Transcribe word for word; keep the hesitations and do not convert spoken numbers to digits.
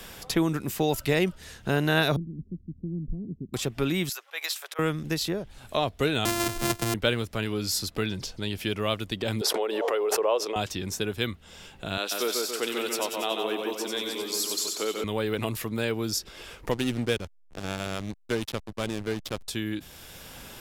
two hundred and fourth game, and uh, which I believe is the biggest for Durham this year. Oh, brilliant. Betting with Bunny was, was brilliant. I think if you had arrived at the game this morning, you probably would have thought I was a ninety instead of him. Uh, first, first twenty minutes, half an hour, the way he built in innings was, was superb, and the way he went on from there was probably even better. Um, very chuffed for Bunny and very chuffed to